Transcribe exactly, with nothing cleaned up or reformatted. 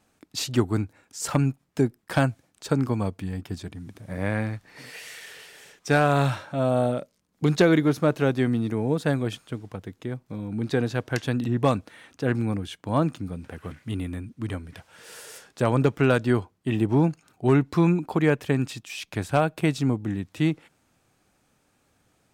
식욕은 섬뜩한 천고마비의 계절입니다. 에. 자, 아, 문자 그리고 스마트 라디오 미니로 사용과 신청곡 받을게요. 어, 문자는 샵 팔공공일 번, 짧은 건 오십 원, 긴 건 백 원, 미니는 무료입니다. 자, 원더풀 라디오 일, 이 부 올품 코리아 트렌치 주식회사 케이지 모빌리티